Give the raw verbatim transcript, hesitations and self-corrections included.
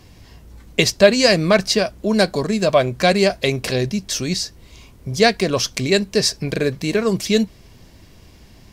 estaría en marcha una corrida bancaria en Credit Suisse, ya que los clientes retiraron cientos